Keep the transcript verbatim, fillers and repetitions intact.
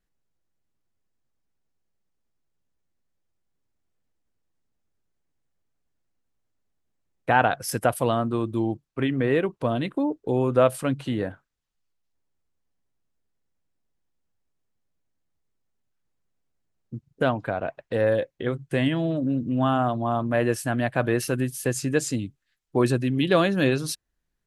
Cara, você tá falando do primeiro Pânico ou da franquia? Então, cara, é, eu tenho um- uma, uma média assim na minha cabeça de ter sido assim, coisa de milhões mesmo.